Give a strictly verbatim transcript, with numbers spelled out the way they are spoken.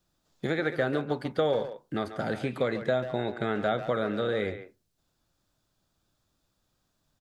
Fíjate que ando un poquito nostálgico ahorita, como que me andaba acordando de,